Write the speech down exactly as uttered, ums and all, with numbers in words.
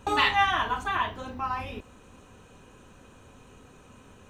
แบบรักษาเกินไป